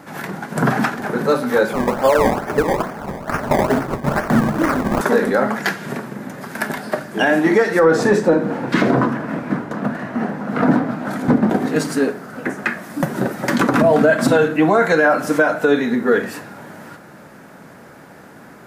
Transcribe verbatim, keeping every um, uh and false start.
But it doesn't go through the hole. There you go. And you get your assistant just to hold that, so you work it out, it's about thirty degrees.